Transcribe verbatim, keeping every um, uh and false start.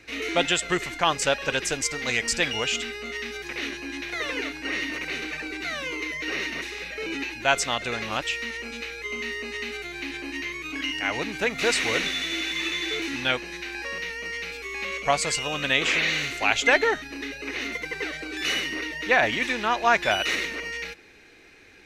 but just proof of concept that it's instantly extinguished. That's not doing much. I wouldn't think this would. Nope. Process of elimination... Flash Dagger? Yeah, you do not like that.